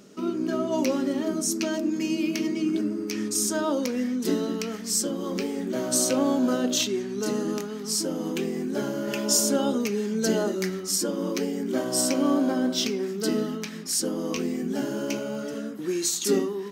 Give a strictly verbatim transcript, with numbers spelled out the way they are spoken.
No one else but me and you, so in love, so in love, so much in love, so in love, so in love, so in love, so much in love, so in love. We stroll